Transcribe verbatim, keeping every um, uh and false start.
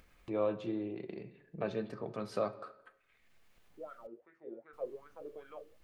di oggi la gente compra un sacco. Wow, qui comunque fa come fare quello